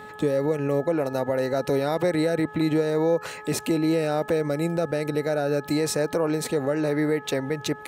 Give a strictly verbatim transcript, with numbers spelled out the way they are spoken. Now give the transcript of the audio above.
जो है वो इन लोगों को लड़ना पड़ेगा। तो यहाँ पे रिया रिप्ली जो है वो इसके लिए यहाँ पे मनी इन द बैंक लेकर आ जाती है सेथ रॉलिंस के वर्ल्ड हैवीवेट चैम्पियनशिप